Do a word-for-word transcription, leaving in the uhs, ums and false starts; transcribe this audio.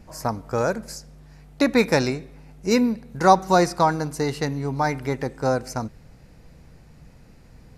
some curves. Typically, in dropwise condensation, you might get a curve some